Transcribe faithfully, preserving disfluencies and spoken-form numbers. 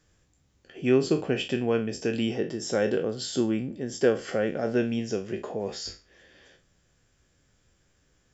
He also questioned why Mister Lee had decided on suing instead of trying other means of recourse